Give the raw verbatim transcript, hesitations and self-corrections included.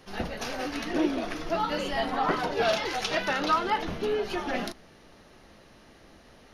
Put this in. Dip end on it.